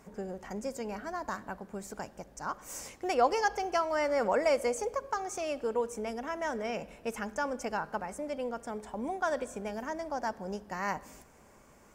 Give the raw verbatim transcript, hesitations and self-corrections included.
그 단지 중에 하나다라고 볼 수가 있겠죠. 근데 여기 같은 경우에는 원래 이제 신탁 방식으로 진행을 하면은 이 장점은 제가 아까 말씀드린 것처럼 전문가들이 진행을 하는 거다 보니까